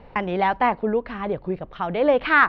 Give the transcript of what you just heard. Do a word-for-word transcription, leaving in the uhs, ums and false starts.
อันนี้แล้วแต่คุณลูกค้าเดี๋ยวคุยกับเขาได้เลยค่ะ